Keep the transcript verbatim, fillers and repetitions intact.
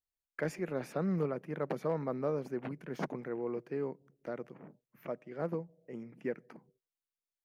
Casi rasando la tierra pasaban bandadas de buitres con revoloteo tardo, fatigado e incierto.